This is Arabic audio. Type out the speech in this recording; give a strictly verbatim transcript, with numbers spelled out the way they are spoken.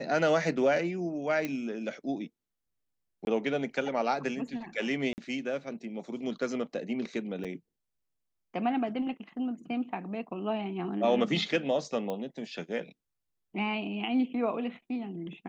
انا واحد واعي وواعي لحقوقي. ولو كده نتكلم على العقد اللي انت بتتكلمي فيه ده، فانت المفروض ملتزمه بتقديم الخدمه ليا. طب انا بقدم لك الخدمه بس هي مش عاجباك والله يعني. هو مفيش خدمه اصلا، ما هو النت مش شغال يعني. فيه واقول اخفيه يعني مش